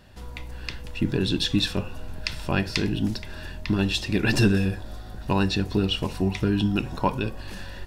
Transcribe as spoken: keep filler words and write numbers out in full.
A few bit as it squeezed for five thousand. Managed to get rid of the Valencia players for four thousand, but caught the